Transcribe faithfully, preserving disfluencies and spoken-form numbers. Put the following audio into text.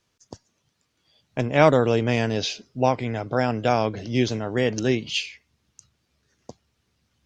An elderly man is walking a brown dog using a red leash.